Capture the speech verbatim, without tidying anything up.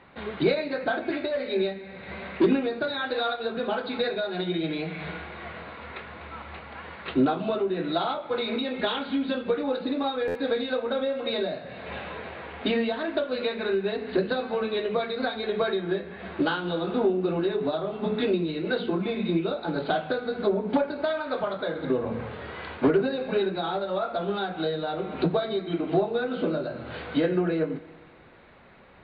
ஏன் இதை தடுத்துக்கிட்டே இருக்கீங்க? இன்னும் எத்தனை ஆண்டு காலம் இதை மறைச்சிட்டே இருக்காங்க நினைக்கிறீங்க நீங்க? நம்மளுடைய லா படி, இந்தியன் கான்ஸ்டிடியூஷன் படி ஒரு சினிமாவை எடுத்து வெளியில விடவே முடியல. இது யார்கிட்ட போய் கேட்கறது? சென்சார் போர்டு இங்க நிப்பாட்டிடுது, அங்கே நிப்பாட்டிடுது. நாங்க வந்து உங்களுடைய வரம்புக்கு நீங்க என்ன சொல்லி இருக்கீங்களோ அந்த சட்டத்துக்கு உட்பட்டு தான் அந்த படத்தை எடுத்துட்டு வரோம். விடுதலை புலிகளுக்கு ஆதரவா தமிழ்நாட்டில் எல்லாரும் துப்பாக்கியை தூக்கிட்டு போங்கன்னு சொல்லல. என்னுடைய